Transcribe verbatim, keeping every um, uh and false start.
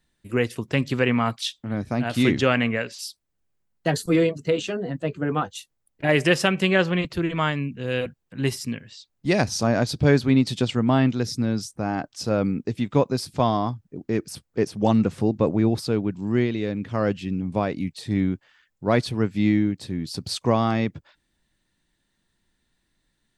Grateful. Thank you very much. No, thank uh, you for joining us. Thanks for your invitation, and thank you very much. Guys, there's something else we need to remind uh, listeners. Yes, I, I suppose we need to just remind listeners that um, if you've got this far, it's it's wonderful, but we also would really encourage and invite you to write a review, to subscribe,